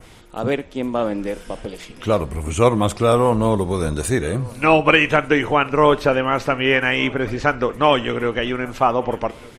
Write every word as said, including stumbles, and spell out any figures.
A ver quién va a vender papel higiénico. Claro, profesor, más claro no lo pueden decir, ¿eh? No, hombre, y tanto, y Juan Roch además también ahí precisando. No, yo creo que hay un enfado por parte